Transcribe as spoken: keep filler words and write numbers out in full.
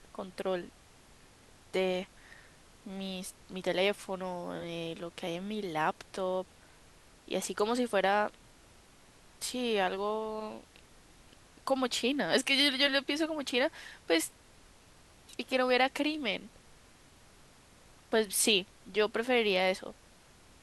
control de mis, mi teléfono, de lo que hay en mi laptop, y así como si fuera, sí, algo como China. Es que yo, yo lo pienso como China, pues, y que no hubiera crimen. Pues sí, yo preferiría eso.